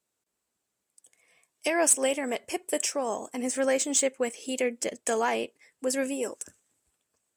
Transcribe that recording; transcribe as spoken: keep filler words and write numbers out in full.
Eros later met Pip the Troll and his relationship with Heater D- Delight was revealed.